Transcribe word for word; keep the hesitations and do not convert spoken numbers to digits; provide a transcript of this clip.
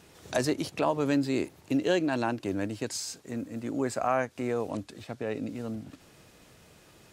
Also ich glaube, wenn Sie in irgendein Land gehen, wenn ich jetzt in, in die U S A gehe und ich habe ja in Ihren